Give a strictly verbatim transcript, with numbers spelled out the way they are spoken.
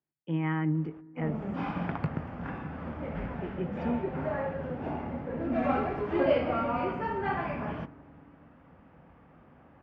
And as it, it's so